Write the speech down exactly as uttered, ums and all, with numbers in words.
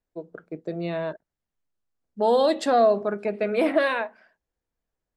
porque tenía mucho, porque tenía